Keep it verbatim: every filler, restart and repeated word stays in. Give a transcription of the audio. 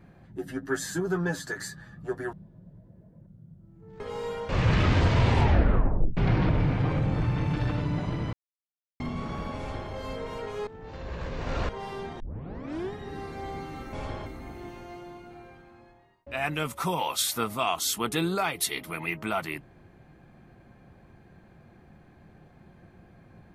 If you pursue the Mystics, you'll be... And of course, the Voss were delighted when we bloodied